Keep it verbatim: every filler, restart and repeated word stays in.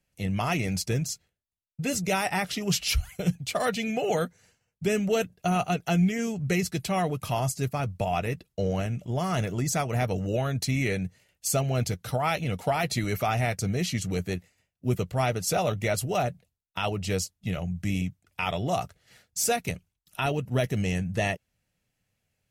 in my instance, this guy actually was ch- charging more than what uh, a, a new bass guitar would cost if I bought it online. At least I would have a warranty and someone to cry, you know, cry to if I had some issues with it. With a private seller, guess what? I would just, you know, be out of luck. Second, I would recommend that